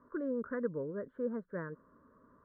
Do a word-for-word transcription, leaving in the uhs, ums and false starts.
Pretty incredible that she has drowned.